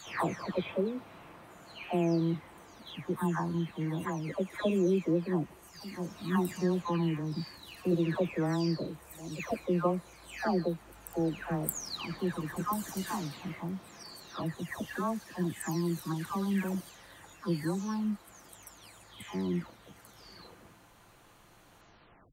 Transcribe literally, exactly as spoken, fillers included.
activity. And if you can't find anything that way, it's pretty easy, isn't it? Like, much more funny than reading books around it. And the tips and books, I just thought that I think it'll take off sometimes, okay? So I just pick it off and it's going into my calendar with your one. And